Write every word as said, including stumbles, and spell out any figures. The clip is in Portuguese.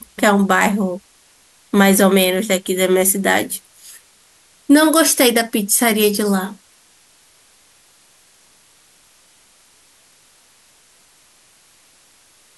que é um bairro mais ou menos daqui da minha cidade. Não gostei da pizzaria de lá.